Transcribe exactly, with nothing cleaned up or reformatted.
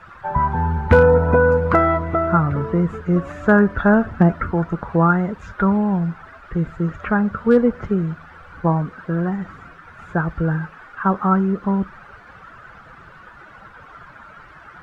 Oh, this is so perfect for the quiet storm. This is Tranquility from Les Sabla. How are you all